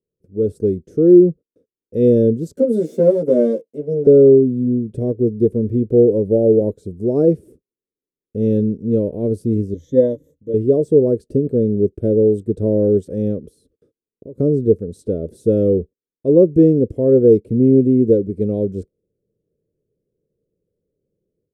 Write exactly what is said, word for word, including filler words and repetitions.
Wesley True. And just comes to show that even though you talk with different people of all walks of life, and, you know, obviously he's a chef, but he also likes tinkering with pedals, guitars, amps, all kinds of different stuff. So I love being a part of a community that we can all just